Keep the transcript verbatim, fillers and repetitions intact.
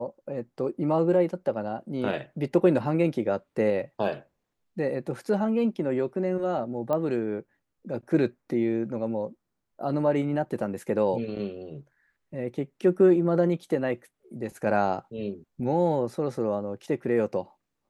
えっと、今ぐらいだったかなに、はい。ビットコインの半減期があって、はい。で、えっと、普通半減期の翌年はもうバブルが来るっていうのがもうアノマリーになってたんですけうんど、うんえー結局未だに来てないですから、うん。うん。もうそろそろあの来てくれよと